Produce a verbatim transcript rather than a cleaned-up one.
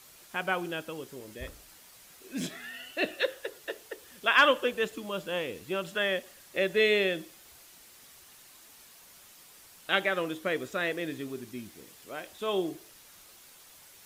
How about we not throw it to him, Dak? Like, I don't think that's too much to ask. You understand? And then I got on this paper, same energy with the defense, right? So